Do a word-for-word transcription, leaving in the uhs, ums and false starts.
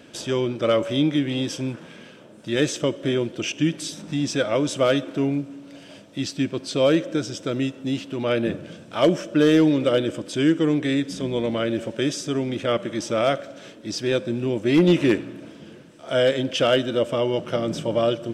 darauf hingewiesen, die S V P unterstützt diese Ausweitung, ist überzeugt, dass es damit nicht um eine Aufblähung und eine Verzögerung geht, sondern um eine Verbesserung. Ich habe gesagt, es werden nur wenige äh, Entscheide der V O K ans Verwaltungsgericht